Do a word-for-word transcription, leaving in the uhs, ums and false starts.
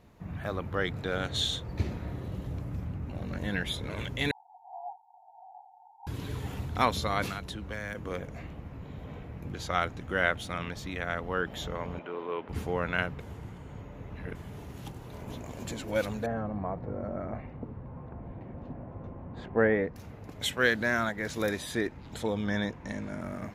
Hella brake dust on the inner, on the inner. Outside, not too bad, but decided to grab some and see how it works. So I'm gonna do a little before and after. So just wet them down. I'm about to uh, spray it, spray it down. I guess let it sit for a minute and. Uh,